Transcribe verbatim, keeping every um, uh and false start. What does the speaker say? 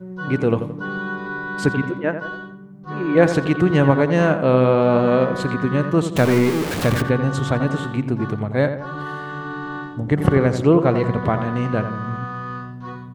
gitu loh. Segitunya. Iya segitunya, makanya uh, segitunya tuh cari cari kerjaan yang susahnya tuh segitu gitu. Makanya mungkin freelance dulu kali ya ke depannya nih, dan